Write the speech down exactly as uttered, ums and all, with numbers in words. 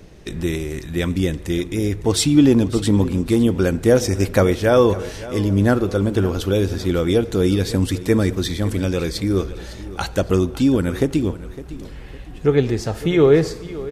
De, de ambiente. ¿Es posible en el próximo quinquenio plantearse, es descabellado, eliminar totalmente los basurales a cielo abierto e ir hacia un sistema de disposición final de residuos hasta productivo, energético? Yo creo que el desafío es